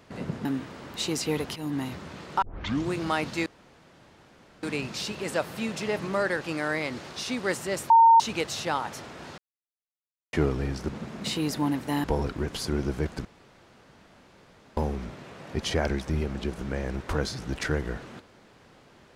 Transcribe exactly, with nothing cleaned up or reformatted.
Um, she's here to kill me. I'm doing my duty. She is a fugitive, murdering her in. She resists, she gets shot. Surely as the She's one of them. Bullet rips through the victim. Bone. It shatters the image of the man who presses the trigger.